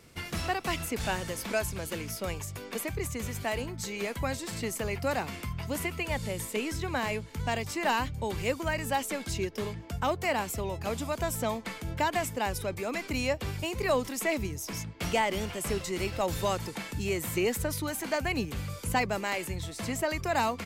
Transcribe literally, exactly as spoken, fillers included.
Para participar das próximas eleições, você precisa estar em dia com a Justiça Eleitoral. Você tem até seis de maio para tirar ou regularizar seu título, alterar seu local de votação, cadastrar sua biometria, entre outros serviços. Garanta seu direito ao voto e exerça sua cidadania. Saiba mais em justiça eleitoral